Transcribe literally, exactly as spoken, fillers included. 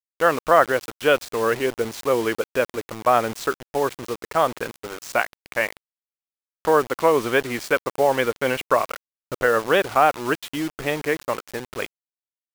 During the progress of Judd's story, he had been slowly but deftly combining certain portions of the contents of his sack of cane. Toward the close of it, he set before me the finished product, a pair of red-hot, rich-hued pancakes on a tin plate.